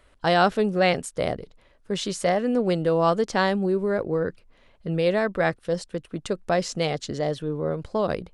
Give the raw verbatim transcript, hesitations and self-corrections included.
I often glanced at it, for she sat in the window all the time we were at work, and made our breakfast, which we took by snatches as we were employed.